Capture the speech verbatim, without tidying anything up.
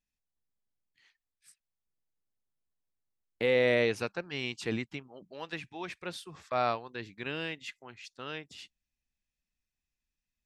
É, exatamente. Ali tem on- ondas boas para surfar, ondas grandes, constantes.